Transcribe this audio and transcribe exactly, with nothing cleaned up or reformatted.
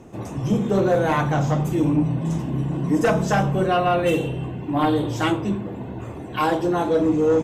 युद्ध गरेर आएका शक्ति हुन्। गिरिजाप्रसाद कोइरालाले उहाँले शान्ति आयोजना गर्नुभयो।